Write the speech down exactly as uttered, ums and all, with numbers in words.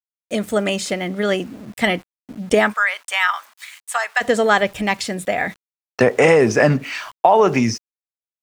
inflammation and really kind of damper it down. So I bet there's a lot of connections there. There is. And all of these